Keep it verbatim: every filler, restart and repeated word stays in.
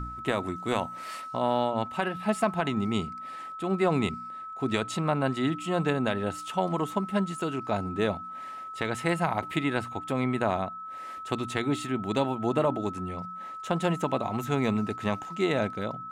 함께하고 있고요. 어, 팔삼팔이 님이 쫑디 형님 곧 여친 만난 지 일 주년 되는 날이라서 처음으로 손편지 써줄까 하는데요. 제가 세상 악필이라서 걱정입니다. 저도 제 글씨를 못 알아보거든요. 천천히 써봐도 아무 소용이 없는데 그냥 포기해야 할까요?